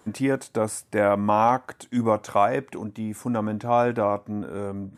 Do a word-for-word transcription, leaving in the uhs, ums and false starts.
dass der Markt übertreibt und die Fundamentaldaten ähm,